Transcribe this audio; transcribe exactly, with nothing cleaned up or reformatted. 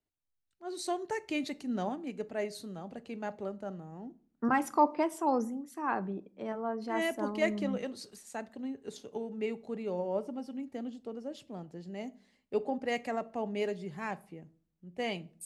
Mas o sol não tá quente aqui não, amiga, para isso não, para queimar a planta não. Mas qualquer solzinho, sabe? Elas já É, porque é aquilo, são. eu, não- você sabe que eu, não, eu sou meio curiosa, mas eu não entendo de todas as plantas, né? Eu comprei aquela palmeira de ráfia, não tem?